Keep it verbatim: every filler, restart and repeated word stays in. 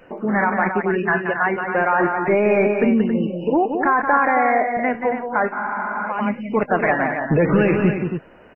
Punerea Partidului Național Liberal de prim-ministru, ca atare ne vom calcula în scurtă vreme. Deci nu există